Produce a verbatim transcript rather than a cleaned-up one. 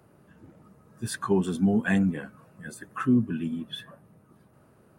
This causes more anger, as the crew believes.